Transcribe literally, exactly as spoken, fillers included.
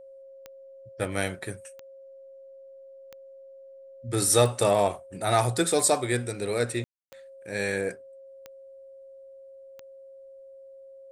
تمام كده. بالظبط. اه انا هحط لك سؤال صعب جدا دلوقتي. آه